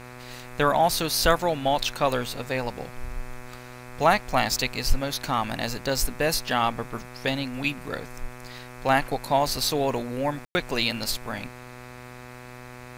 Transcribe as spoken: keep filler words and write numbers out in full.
There are also several mulch colors available. Black plastic is the most common as it does the best job of preventing weed growth. Black will cause the soil to warm quickly in the spring.